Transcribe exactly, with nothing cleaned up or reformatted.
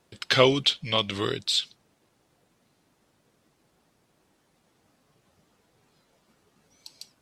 Code, not words.